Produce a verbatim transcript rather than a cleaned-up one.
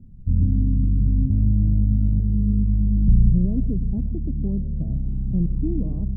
The renters exit the Ford Crest and cool off